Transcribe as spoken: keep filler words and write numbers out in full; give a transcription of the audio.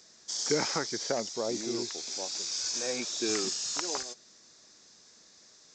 Fuck, it sounds bright. Beautiful fucking snake, dude. You don't know.